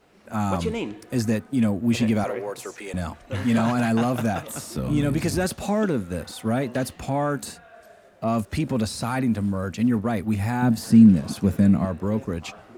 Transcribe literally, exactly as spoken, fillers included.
Um, What's your name? Is that, you know, we should okay, give out sorry. awards for P and L, you know, and I love that, so you know, because that's part of this, right? That's part of people deciding to merge. And you're right, we have seen this within our brokerage.